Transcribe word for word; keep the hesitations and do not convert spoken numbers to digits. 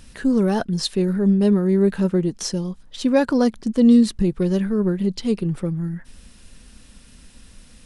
cooler atmosphere, her memory recovered itself. She recollected the newspaper that Herbert had taken from her.